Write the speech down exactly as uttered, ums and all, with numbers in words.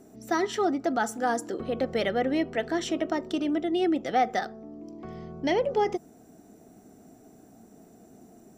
සංශෝධිත bus ගාස්තු හෙට පෙරවරුවේ ප්‍රකාශයට පත් කිරීමට නියමිතව ඇත. මෙවැනි පොත